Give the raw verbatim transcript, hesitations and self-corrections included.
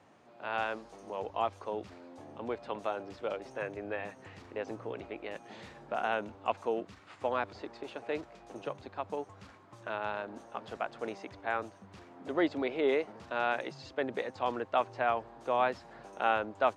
Um, well, I've caught, I'm with Tom Burns as well, he's standing there, and he hasn't caught anything yet. But um, I've caught five or six fish, I think, and dropped a couple, um, up to about twenty-six pounds. The reason we're here uh, is to spend a bit of time with the dovetail guys. Um, dovetail